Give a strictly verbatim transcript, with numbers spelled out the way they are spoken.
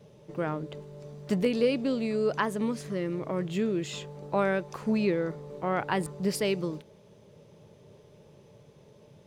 Ground. Did they label you as a Muslim or Jewish or queer or as disabled?